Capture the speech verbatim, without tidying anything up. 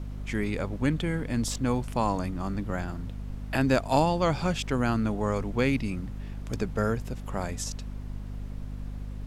of winter and snow falling on the ground, and that all are hushed around the world waiting for the birth of Christ.